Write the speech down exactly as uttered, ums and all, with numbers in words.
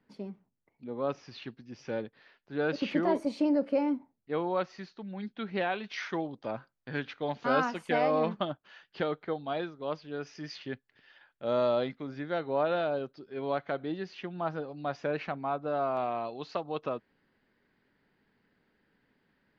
Sim. Eu gosto desse tipo de série. Tu já E tu tá assistiu? assistindo o quê? Eu assisto muito reality show, tá? Eu te Ah, confesso que é o, sério? que é o que eu mais gosto de assistir. Ah, inclusive agora eu, tô- eu acabei de assistir uma, uma série chamada O Sabotador.